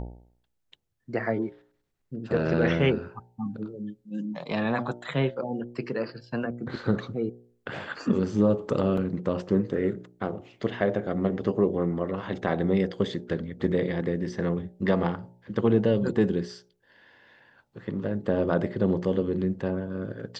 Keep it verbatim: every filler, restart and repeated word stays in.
دي حقيقة. انت بتبقى خايف ف أصلاً. يعني انا كنت خايف اول ما افتكر اخر سنة دي، كنت خايف. بالظبط. اه انت اصلا انت ايه على- طول حياتك عمال بتخرج من مراحل تعليمية تخش التانية، ابتدائي اعدادي ثانوي جامعة، انت كل ده بتدرس. لكن بقى انت بعد كده مطالب ان انت